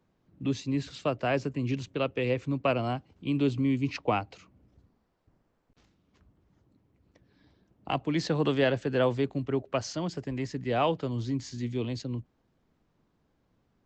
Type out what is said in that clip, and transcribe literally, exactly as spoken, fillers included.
dos sinistros fatais atendidos pela P R F no Paraná em dois mil e vinte e quatro. A Polícia Rodoviária Federal vê com preocupação essa tendência de alta nos índices de violência no